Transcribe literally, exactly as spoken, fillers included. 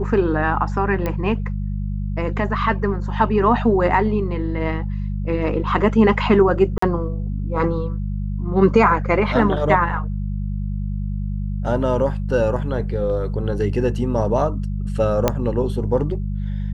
في الآثار اللي هناك. آه، كذا حد من صحابي راحوا وقال لي إن ال- آه، الحاجات هناك حلوة جدا، ويعني ممتعة كرحلة، انا رحت ممتعة أوي. انا رحت رحنا ك... كنا زي كده تيم مع بعض، فرحنا الاقصر برضو.